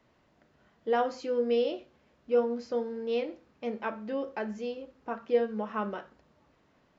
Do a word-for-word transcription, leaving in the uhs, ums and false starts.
Lau Siew Mei Yeo Song Nian and Abdul Aziz Pakkeer Mohamed